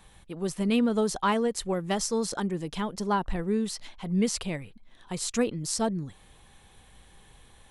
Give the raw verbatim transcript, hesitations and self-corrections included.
It was the name of those islets where vessels under the Count de la Pérouse had miscarried. I straightened suddenly.